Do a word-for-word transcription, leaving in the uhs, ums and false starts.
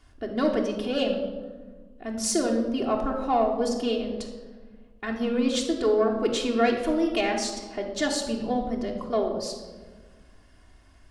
But nobody came, and soon the upper hall was gained, and he reached the door which he rightfully guessed had just been opened and closed.